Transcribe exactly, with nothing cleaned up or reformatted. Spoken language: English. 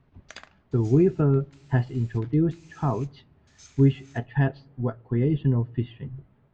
The river has introduced trout, which attracts recreational fishing.